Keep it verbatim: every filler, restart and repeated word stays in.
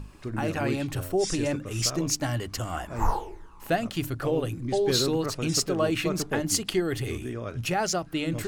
eight a m to four p m Eastern Standard Time. Thank you for calling All Sorts Installations and Security. Jazz up the entrance.